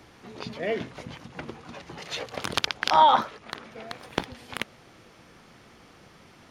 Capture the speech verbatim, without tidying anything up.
Hey. Ah.